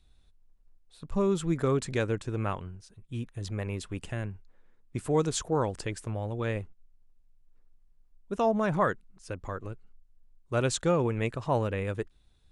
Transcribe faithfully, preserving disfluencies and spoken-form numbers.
Suppose we go together to the mountains and eat as many as we can, before the squirrel takes them all away." "With all my heart," said Partlet. "Let us go and make a holiday of it."